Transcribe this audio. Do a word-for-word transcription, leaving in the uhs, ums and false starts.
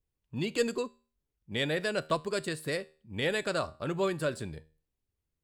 నీకెందుకు? నేనేదైనా తప్పుగా చేస్తే నేనే కదా అనుభవించాల్సింది.